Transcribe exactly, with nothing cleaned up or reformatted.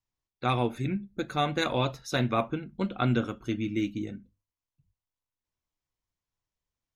Daraufhin bekam der Ort sein Wappen und andere Privilegien.